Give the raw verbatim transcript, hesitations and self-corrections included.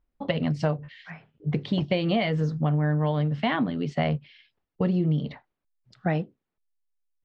helping. And so right. the key thing is, is when we're enrolling the family, we say, what do you need? Right.